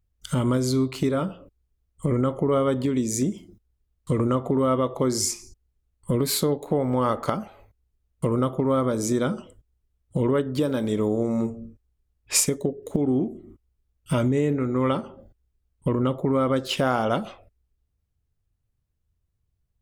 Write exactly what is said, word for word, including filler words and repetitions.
amazuukira, olunaku lw'abajulizi, olunaku lw'abakozi, olusooka omwaka, olunaku lw'abazira, olwajjanani luwumu, ssekukkulu, ameenunula, olunaku lw'abakyala,